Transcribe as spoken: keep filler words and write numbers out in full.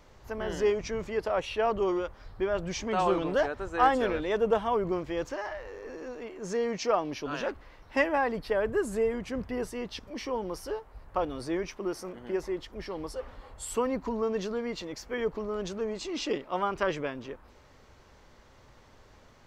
Hemen hmm. Z üçün fiyatı aşağı doğru biraz düşmek daha zorunda. Aynen öyle. Ya da daha uygun fiyata Z üçü almış olacak. Aynen. Her halükarda Z üçün piyasaya çıkmış olması, pardon Z üç Plus'ın piyasaya çıkmış olması Sony kullanıcıları için, Xperia kullanıcıları için şey, avantaj bence.